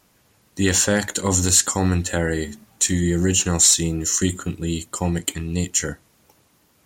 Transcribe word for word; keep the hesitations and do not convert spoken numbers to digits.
The effect of this commentary to the original scene frequently comic in nature.